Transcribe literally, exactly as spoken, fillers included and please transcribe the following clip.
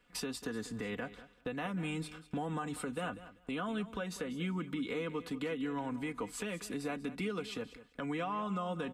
access to this data, then that means more money for them. The only place that you would be able to get your own vehicle fixed is at the dealership, and we all know that